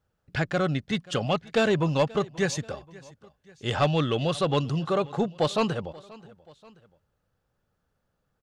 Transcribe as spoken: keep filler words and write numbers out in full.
ଏଠାକାର ନୀତି ଚମତ୍କାର ଏବଂ ଅପ୍ରତ୍ୟାଶିତ। ଏହା ମୋ ଲୋମଶ ବନ୍ଧୁଙ୍କର ଖୁବ୍ ପସନ୍ଦ ହେବ।